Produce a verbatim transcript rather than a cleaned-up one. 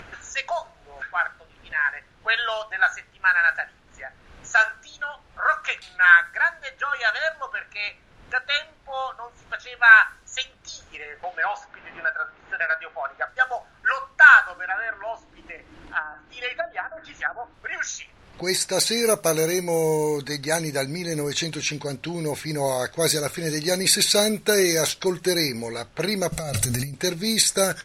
il secondo quarto di finale, quello della settimana natalizia. Santino Rocche, una grande gioia averlo perché da tempo non si faceva sentire come ospite di una trasmissione radiofonica. Abbiamo lottato per averlo ospite a Stile Italiano e ci siamo riusciti. Questa sera parleremo degli anni dal millenovecentocinquantuno fino a quasi alla fine degli anni sessanta e ascolteremo la prima parte dell'intervista